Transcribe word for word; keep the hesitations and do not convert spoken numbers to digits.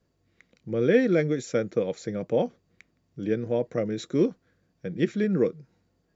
Malay Language Centre of Singapore Lianhua Primary School and Evelyn Road